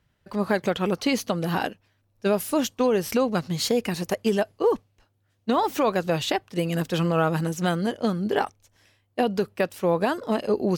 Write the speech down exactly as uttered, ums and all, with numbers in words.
Jag kommer självklart hålla tyst om det här. Det var först då det slog mig att min tjej kanske tar illa upp. Nu har hon frågat vad jag har köpt ringen eftersom några av hennes vänner undrat. Jag har duckat frågan och är